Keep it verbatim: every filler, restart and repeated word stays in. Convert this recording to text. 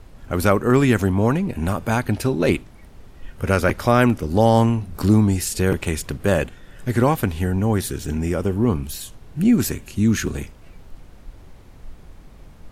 I was out early every morning and not back until late. But as I climbed the long, gloomy staircase to bed, I could often hear noises in the other rooms. Music, usually.